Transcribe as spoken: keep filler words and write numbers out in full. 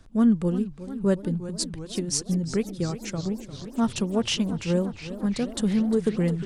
One bully, who had been conspicuous in the brickyard trouble, after watching a drill, went up to him with a grin.